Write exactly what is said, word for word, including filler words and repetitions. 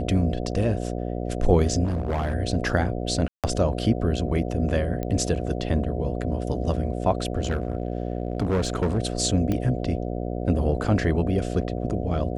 doomed to death if poison and wires and traps and hostile keepers await them there instead of the tender welcome of the loving fox preserver. The gorse coverts will soon be empty, and the whole country will be afflicted with the wild